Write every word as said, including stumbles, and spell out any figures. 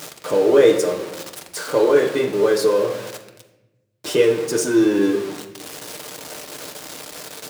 口味总口味并不会说偏就是